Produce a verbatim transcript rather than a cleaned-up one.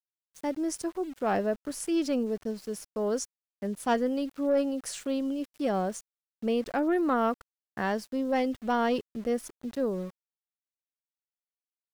said Mister Hoopdriver, proceeding with his discourse, and suddenly growing extremely fierce, made a remark as we went by this door.